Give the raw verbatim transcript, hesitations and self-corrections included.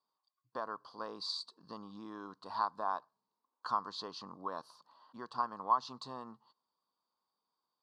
better placed than you to have that conversation with? Your time in Washington,